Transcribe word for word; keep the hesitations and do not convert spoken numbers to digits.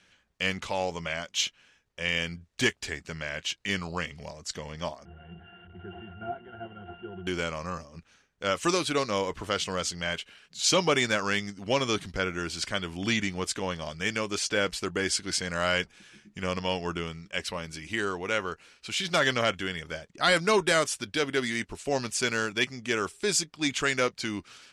and call the match and dictate the match in ring while it's going on. Right. Because she's not going to have enough skill to do that on her own. Uh, for those who don't know, a professional wrestling match, somebody in that ring, one of the competitors is kind of leading what's going on. They know the steps. They're basically saying, all right, you know, in a moment we're doing X, Y, and Z here or whatever. So she's not going to know how to do any of that. I have no doubts the W W E Performance Center, they can get her physically trained up to